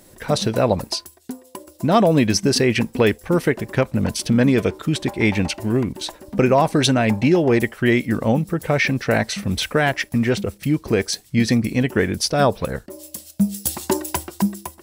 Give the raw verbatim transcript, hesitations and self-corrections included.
percussive elements. Not only does this agent play perfect accompaniments to many of Acoustic Agent's grooves, but it offers an ideal way to create your own percussion tracks from scratch in just a few clicks using the integrated Style Player.